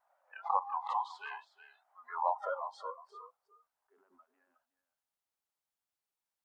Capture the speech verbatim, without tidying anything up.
comme nous tous, ils vont faire en sorte